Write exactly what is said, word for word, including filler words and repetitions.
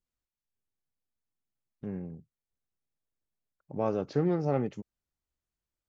음, 맞아. 젊은 사람이 좀,